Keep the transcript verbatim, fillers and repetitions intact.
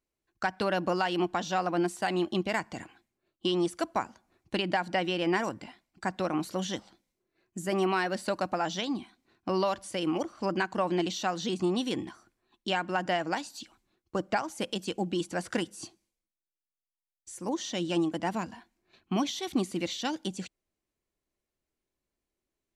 которая была ему пожалована самим императором, и низко пал, предав доверие народа, которому служил. Занимая высокое положение, лорд Сеймур хладнокровно лишал жизни невинных и, обладая властью, пытался эти убийства скрыть. Слушая, я негодовала. Мой шеф не совершал этих